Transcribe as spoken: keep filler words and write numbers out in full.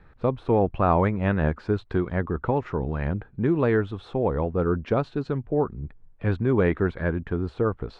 Subsoil plowing annexes to agricultural land new layers of soil that are just as important as new acres added to the surface.